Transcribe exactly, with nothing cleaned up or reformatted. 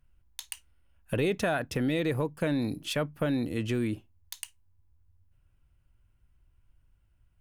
Reta temerre hokkan cappan e jowi.